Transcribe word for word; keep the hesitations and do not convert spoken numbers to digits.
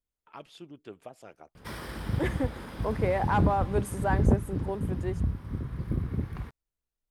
Absolute Wasserratte. Okay, aber würdest du sagen, ist jetzt ein Grund für dich,